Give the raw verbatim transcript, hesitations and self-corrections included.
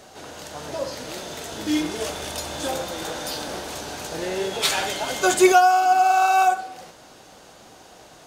दृष्टिगत